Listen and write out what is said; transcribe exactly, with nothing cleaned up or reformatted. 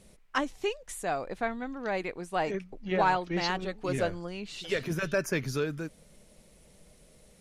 I think so. If I remember right, it was like it, yeah, wild magic was yeah. unleashed. Yeah, because that, that's it. Because the